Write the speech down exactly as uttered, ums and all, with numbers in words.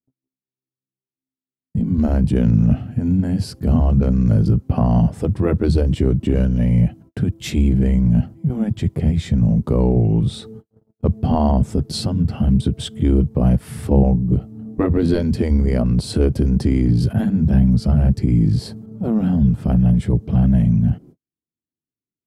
Imagine in this garden there's a path that represents your journey to achieving your educational goals. A path that's sometimes obscured by fog, representing the uncertainties and anxieties around financial planning.